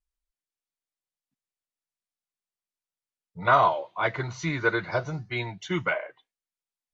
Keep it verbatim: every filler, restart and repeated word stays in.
Now I can see that it hasn't been too bad.